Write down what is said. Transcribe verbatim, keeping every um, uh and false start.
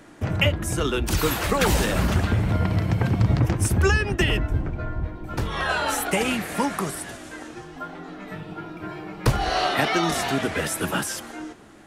Excellent control there. Splendid! Stay focused. Happens to the best of us.